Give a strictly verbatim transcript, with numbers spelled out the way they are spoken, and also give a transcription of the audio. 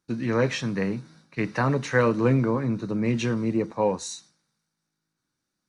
to the election day, Caetano trailed Lingo into the major media polls.